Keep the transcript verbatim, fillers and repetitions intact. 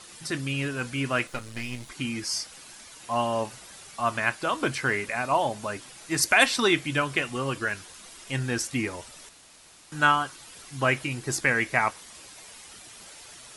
to me to be like the main piece of a Matt Dumba trade at all. Like, especially if you don't get Liljegren in this deal. Not liking Kasperi Cap